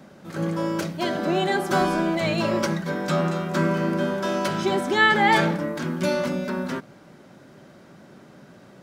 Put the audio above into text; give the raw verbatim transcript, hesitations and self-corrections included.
And Venus was her name. She's got it.